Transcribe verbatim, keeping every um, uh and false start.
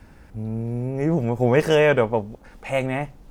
อืมนี่ผมผมไม่เคยเดี๋ยวแบบแพงไหม